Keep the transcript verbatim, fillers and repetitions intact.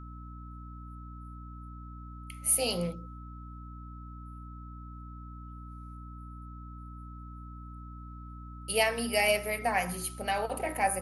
Sim. E amiga, é verdade. Tipo, na outra casa